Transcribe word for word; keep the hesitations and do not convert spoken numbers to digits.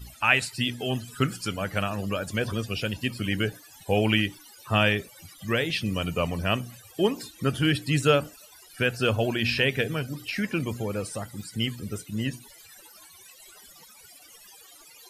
Ice-Tea und fünfzehn Mal, keine Ahnung, ob da eins mehr drin ist, wahrscheinlich dir zuliebe, Holy Hydration, meine Damen und Herren. Und natürlich dieser fette Holy Shaker, immer gut schütteln, bevor er das sagt und sneeft und das genießt.